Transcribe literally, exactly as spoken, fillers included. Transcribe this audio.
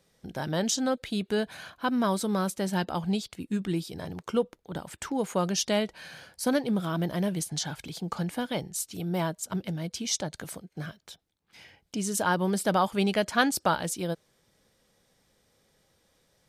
Dimensional People haben Mausomas deshalb auch nicht wie üblich in einem Club oder auf Tour vorgestellt, sondern im Rahmen einer wissenschaftlichen Konferenz, die im März am M I T stattgefunden hat. Dieses Album ist aber auch weniger tanzbar als ihre